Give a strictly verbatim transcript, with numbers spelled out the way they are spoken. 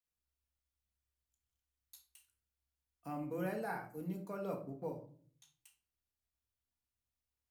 Ọ̀nbúrẹ́là oníkọ́lọ̀ púpọ̀.